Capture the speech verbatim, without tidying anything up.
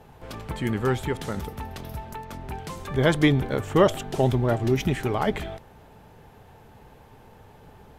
at the University of Twente. There has been a first quantum revolution, if you like.